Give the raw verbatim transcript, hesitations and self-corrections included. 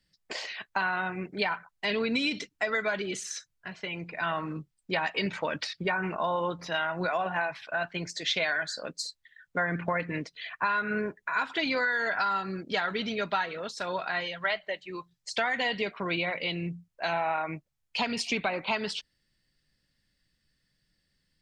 Um, yeah, and we need everybody's, I think, um, yeah, input, young, old, uh, we all have uh, things to share. So it's very important. Um, after your, um, yeah, reading your bio, so I read that you started your career in um, chemistry, biochemistry,